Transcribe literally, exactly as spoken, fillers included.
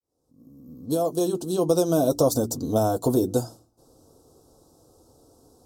vi, har, vi, har gjort, vi jobbade med ett avsnitt med covid.